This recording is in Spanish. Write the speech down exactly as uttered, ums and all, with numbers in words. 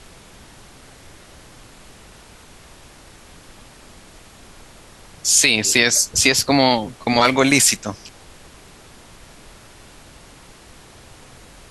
Sí, sí es, sí es como, como algo lícito.